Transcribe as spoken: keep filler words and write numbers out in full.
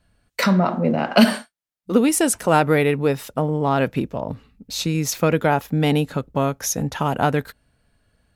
come up with that. Luisa's collaborated with a lot of people. She's photographed many cookbooks and taught other